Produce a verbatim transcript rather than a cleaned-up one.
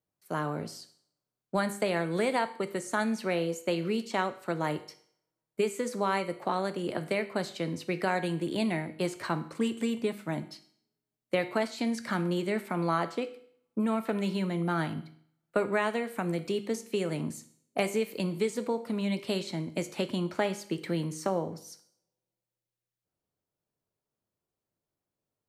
flowers. Once they are lit up with the sun's rays, they reach out for light. This is why the quality of their questions regarding the inner is completely different. Their questions come neither from logic nor from the human mind, but rather from the deepest feelings, as if invisible communication is taking place between souls.